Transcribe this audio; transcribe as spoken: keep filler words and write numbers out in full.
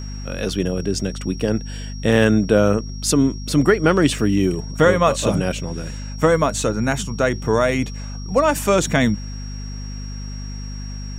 As we know, it is next weekend, and uh, some some great memories for you. Very of, much so. Of National Day. Very much so. The National Day Parade. When I first came